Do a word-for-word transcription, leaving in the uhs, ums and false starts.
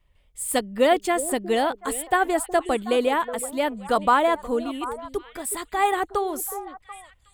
सगळंच्या सगळं अस्ताव्यस्त पडलेल्या असल्या गबाळ्या खोलीत तू कसा काय राहतोस?